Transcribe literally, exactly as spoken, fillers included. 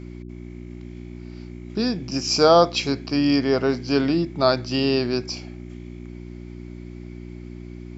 пятьдесят четыре разделить на девять